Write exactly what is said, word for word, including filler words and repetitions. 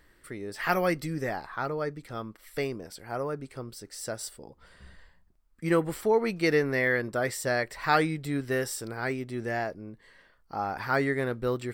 for you is, how do I do that? How do I become famous, or how do I become successful? You know, before we get in there and dissect how you do this and how you do that and uh, how you're going to build your